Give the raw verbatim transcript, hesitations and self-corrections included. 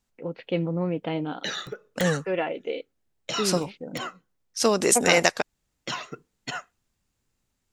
お漬物みたいなうん。ぐらいでいいそう。ですよね。そうですね。なんか、だから